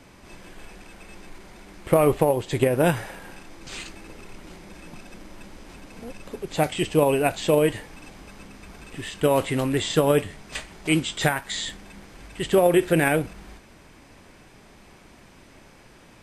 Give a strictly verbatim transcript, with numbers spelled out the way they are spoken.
profiles together. Put the tacks just to hold it that side, just starting on this side, inch tacks just to hold it for now.